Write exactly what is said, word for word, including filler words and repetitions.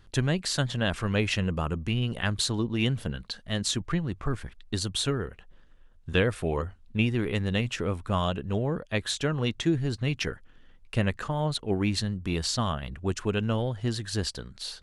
To make such an affirmation about a being absolutely infinite and supremely perfect is absurd. Therefore, neither in the nature of God nor externally to His nature can a cause or reason be assigned which would annul His existence.